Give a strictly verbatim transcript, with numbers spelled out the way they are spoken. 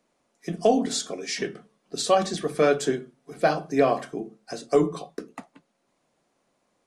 In older scholarship, the site is referred to without the article as Okop.